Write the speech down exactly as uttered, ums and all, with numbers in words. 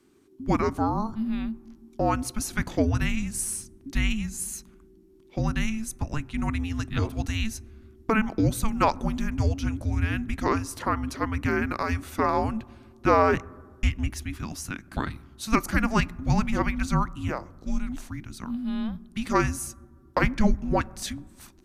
whatever, mm-hmm. on specific holidays, days, holidays, but like, you know what I mean, like multiple days. But I'm also not going to indulge in gluten because time and time again, I've found that it makes me feel sick. Right. So that's kind of like, will I be having dessert? Yeah, gluten-free dessert. Mm-hmm. Because I don't want to